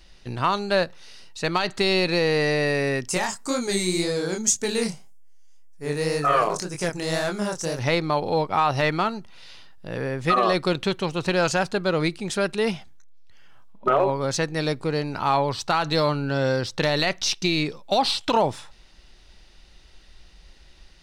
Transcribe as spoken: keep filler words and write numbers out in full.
Hann sem mætir uh, Tékkum í uh, umspili fyrir úrslitakeppni E M, þetta er heima og að heiman, uh, fyrirleikurinn tuttugasta og þriðja september á Víkingsvelli Já. og seinnileikurinn á stadion uh, Strelecki Ostrov